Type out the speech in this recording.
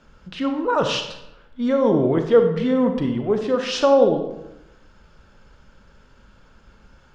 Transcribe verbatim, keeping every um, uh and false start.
You must. You, with your beauty, with your soul.